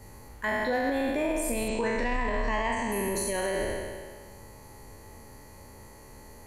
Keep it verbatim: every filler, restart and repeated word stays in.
Actualmente se encuentran alojadas en el Museo del Louvre.